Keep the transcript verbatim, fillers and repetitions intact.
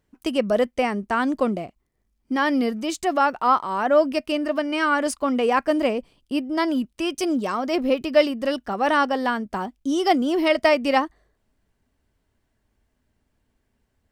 ಹೊತ್ತಿಗೆ ಬರುತ್ತೆ ಅಂತ ಅನ್ಕೊಂಡೆ. ನಾನ್ ನಿರ್ದಿಷ್ಟವಾಗ್ ಆ ಆರೋಗ್ಯ ಕೇಂದ್ರವನ್ನೇ ಆರುಸ್ಕೊಂಡೆ ಯಾಕಂದ್ರೆ ಇದ್ ನನ್ ಇತ್ತೀಚಿನ ಯಾವ್ದೇ ಭೇಟಿಗಳ್ ಇದ್ರಲ್ ಕವರ್ ಆಗಲ್ಲ ಅಂತ ಈಗ ನೀವ್ ಹೇಳ್ತಾ ಇದ್ದೀರ!